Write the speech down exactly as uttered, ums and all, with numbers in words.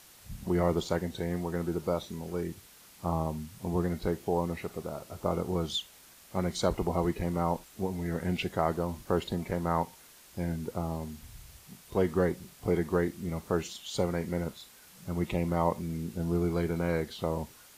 we are the second team. We're going to be the best in the league, um, and we're going to take full ownership of that. I thought it was unacceptable how we came out when we were in Chicago. First team came out and um, played great, played a great, you know, first seven, eight minutes, and we came out and, and really laid an egg. So